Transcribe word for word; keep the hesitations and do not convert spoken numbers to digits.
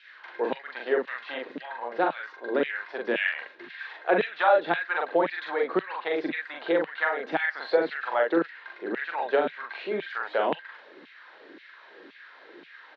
We're hoping to hear from Chief Juan Gonzalez later today. A new judge has been appointed to a criminal case against the Cameron County tax assessor collector. The original judge recused herself.